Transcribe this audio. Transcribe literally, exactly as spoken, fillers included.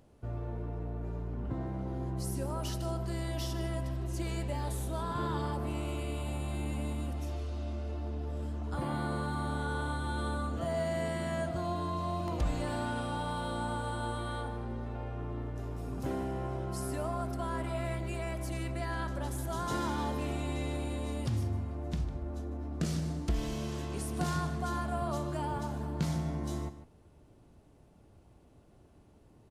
Все, что дышит, тебя славит. Аллилуйя. Все творение тебя прославит. Из-под порога